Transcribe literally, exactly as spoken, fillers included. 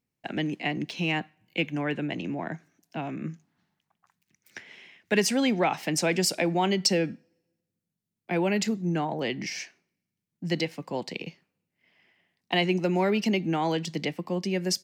them and, and can't ignore them anymore. Um, but it's really rough. And so I just, I wanted to, I wanted to acknowledge the difficulty. And I think the more we can acknowledge the difficulty of this